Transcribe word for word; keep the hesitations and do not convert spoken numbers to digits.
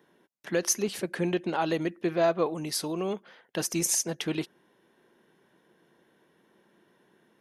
Plötzlich verkündeten alle Mitbewerber unisono, dass dies natürlich